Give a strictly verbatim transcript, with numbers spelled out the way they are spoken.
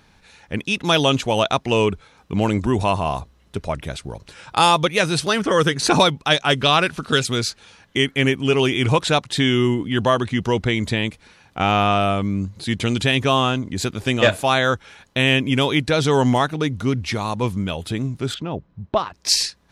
and eat my lunch while I upload the morning brouhaha to Podcast World. Uh, but yeah, this flamethrower thing. So I, I, I got it for Christmas, it, and it literally it hooks up to your barbecue propane tank. Um, so you turn the tank on, you set the thing yeah. on fire, and you know it does a remarkably good job of melting the snow. But